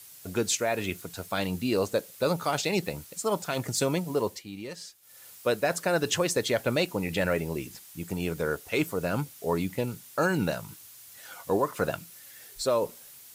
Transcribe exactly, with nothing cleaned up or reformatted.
a good strategy for to finding deals that doesn't cost you anything. It's a little time consuming, a little tedious, but that's kind of the choice that you have to make when you're generating leads. You can either pay for them or you can earn them or work for them. So